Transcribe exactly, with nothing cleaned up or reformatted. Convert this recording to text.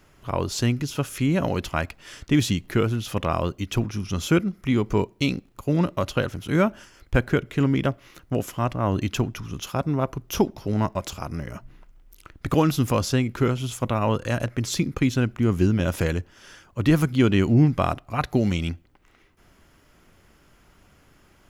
fradraget sænkes for fjerde år i træk. Det vil sige, at kørselsfradraget i to tusind og sytten bliver på en krone og treoghalvfems øre per kørt kilometer, hvor fradraget i to tusind og tretten var på to kroner og tretten øre. Begrundelsen for at sænke kørselsfradraget er, at benzinpriserne bliver ved med at falde, og derfor giver det jo umiddelbart ret god mening.